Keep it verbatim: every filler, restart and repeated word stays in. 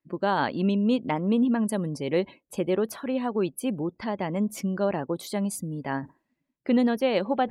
정부가 이민 및 난민 희망자 문제를 제대로 처리하고 있지 못하다는 증거라고 주장했습니다. 그는 어제 호바트